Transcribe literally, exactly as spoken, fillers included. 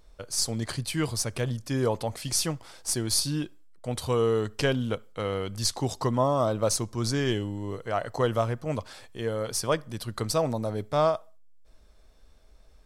son écriture, sa qualité en tant que fiction. C'est aussi contre quel euh, discours commun elle va s'opposer ou à quoi elle va répondre. Et euh, c'est vrai que des trucs comme ça, on n'en avait pas